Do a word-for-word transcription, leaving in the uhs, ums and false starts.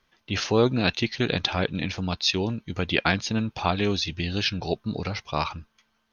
Die folgenden Artikel enthalten Informationen über die einzelnen paläosibirischen Gruppen oder Sprachen.